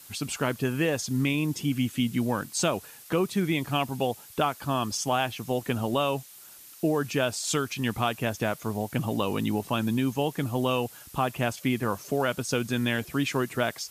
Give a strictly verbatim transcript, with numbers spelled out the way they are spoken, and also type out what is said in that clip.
or subscribe to this main T V feed you weren't. So go to theincomparable.com slash Vulcan Hello, or just search in your podcast app for Vulcan Hello, and you will find the new Vulcan Hello podcast feed. There are four episodes in there, three short tracks,